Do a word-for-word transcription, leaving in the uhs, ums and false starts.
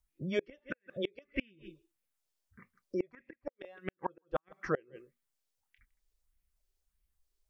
you get the, you get the, you get the commandment or the doctrine